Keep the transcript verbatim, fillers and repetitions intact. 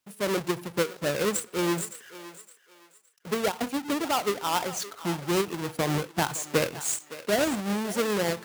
from a difficult place is the, if you think about the artist creating from that space, they're using their